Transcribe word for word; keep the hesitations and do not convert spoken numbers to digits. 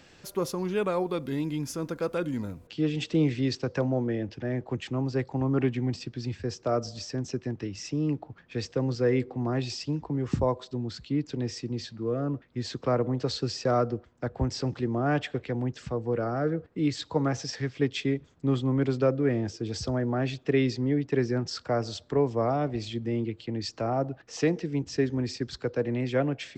A situação geral da dengue em Santa Catarina. O que a gente tem visto até o momento, né? Continuamos aí com o número de municípios infestados de cento e setenta e cinco, já estamos aí com mais de cinco mil focos do mosquito nesse início do ano. Isso, claro, muito associado à condição climática, que é muito favorável, e isso começa a se refletir nos números da doença. Já são aí mais de três mil e trezentos casos prováveis de dengue aqui no estado, cento e vinte e seis municípios catarinenses já notificados